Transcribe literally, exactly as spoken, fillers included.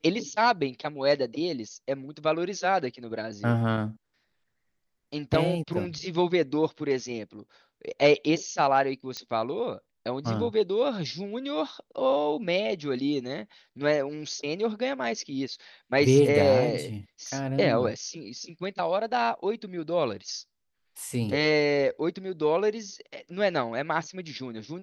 eles sabem que a moeda deles é muito valorizada aqui no Brasil. Aham. É, Então, para um então. desenvolvedor, por exemplo, é esse salário aí que você falou é um Ah, desenvolvedor júnior ou médio ali, né? Não é um sênior ganha mais que isso, mas é, verdade? é, ué, Caramba. cin- cinquenta horas dá oito mil dólares. Sim. É, oito mil dólares é- não é não, é máxima de júnior. Júnior